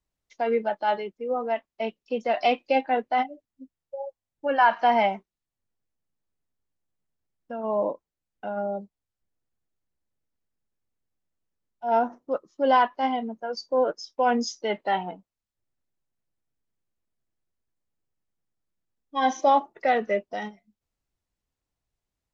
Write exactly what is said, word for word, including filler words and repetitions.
इसका भी बता देती हूँ। अगर एग की जगह, एग क्या करता है, वो फुलाता है। तो आ, आ, फु, फुलाता है मतलब उसको स्पॉन्ज देता है। हाँ, सॉफ्ट कर देता है।